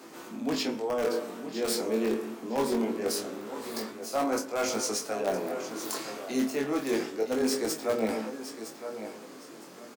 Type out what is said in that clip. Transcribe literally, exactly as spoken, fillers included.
Мучим бывает бесом или многими бесами. Самое страшное состояние. И те люди Гадаринской страны,